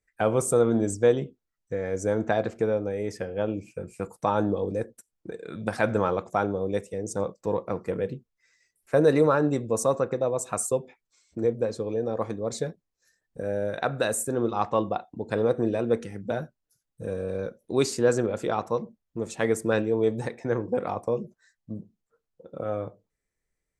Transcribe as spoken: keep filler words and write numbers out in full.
بص انا بالنسبه لي، آه، زي ما انت عارف كده، انا ايه شغال في في قطاع المقاولات. بخدم على قطاع المقاولات يعني، سواء طرق او كباري. فانا اليوم عندي ببساطه كده بصحى الصبح، نبدا شغلنا، اروح الورشه، آه، ابدا استلم الاعطال بقى، مكالمات من اللي قلبك يحبها. آه، وش لازم يبقى فيه اعطال، مفيش حاجه اسمها اليوم يبدا كده من غير اعطال. اه